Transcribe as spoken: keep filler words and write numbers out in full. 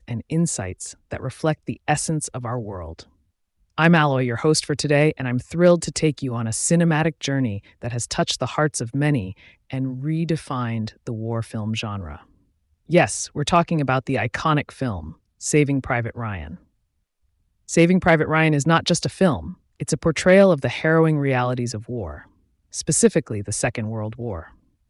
and insights that reflect the essence of our world. I'm Alloy, your host for today, and I'm thrilled to take you on a cinematic journey that has touched the hearts of many and redefined the war film genre. Yes, we're talking about the iconic film, Saving Private Ryan. Saving Private Ryan is not just a film, it's a portrayal of the harrowing realities of war, specifically the Second World War.